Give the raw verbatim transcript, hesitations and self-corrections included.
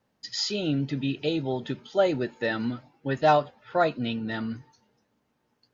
seem to be able to play with them without frightening them.